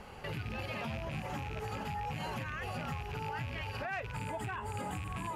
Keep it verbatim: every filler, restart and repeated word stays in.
Hei, buka!